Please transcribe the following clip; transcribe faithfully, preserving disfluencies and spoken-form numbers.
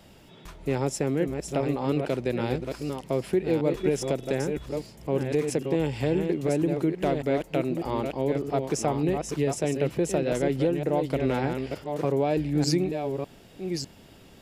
यहाँ से हमें टर्न ऑन कर देना है और फिर एक बार प्रेस करते हैं और देख सकते हैं held volume quick talk back turn on, और आपके सामने ये ऐसा इंटरफेस आ जाएगा। यल ड्रॉ करना है और वाइल यूजिंग